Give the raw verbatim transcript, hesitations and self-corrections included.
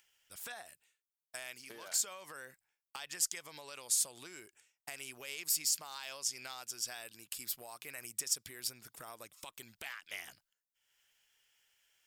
the Fed. And he yeah. looks over. I just give him a little salute. And he waves, he smiles, he nods his head, and he keeps walking, and he disappears into the crowd like fucking Batman.